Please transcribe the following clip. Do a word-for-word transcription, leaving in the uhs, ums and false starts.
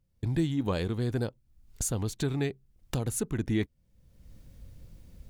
എന്റെ ഈ വയറുവേദന സെമസ്റ്ററിനെ തടസ്സപ്പെടുത്തിയെ